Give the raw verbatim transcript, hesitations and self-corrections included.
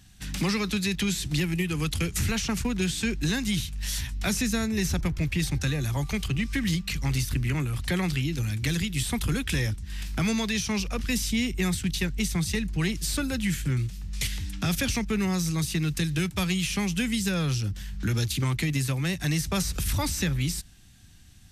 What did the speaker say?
Bonjour à toutes et tous, bienvenue dans votre Flash Info de ce lundi. À Cézanne, les sapeurs-pompiers sont allés à la rencontre du public en distribuant leur calendrier dans la galerie du centre Leclerc. Un moment d'échange apprécié et un soutien essentiel pour les soldats du feu. À Fère-Champenoise, l'ancien hôtel de Paris change de visage. Le bâtiment accueille désormais un espace France Service